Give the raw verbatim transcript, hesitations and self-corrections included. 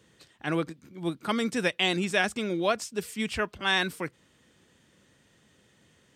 And we're, we're coming to the end. He's asking, what's the future plan for